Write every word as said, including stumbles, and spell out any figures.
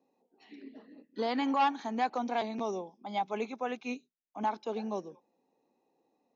Lehenengoan jendeak kontra egingo du, baina poliki-poliki onartu egingo du.